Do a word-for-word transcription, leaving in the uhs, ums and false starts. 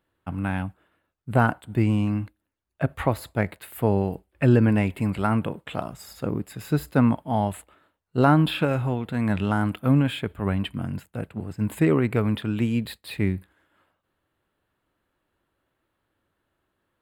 now, that being a prospect for eliminating the landlord class. So it's a system of land shareholding and land ownership arrangements that was in theory going to lead to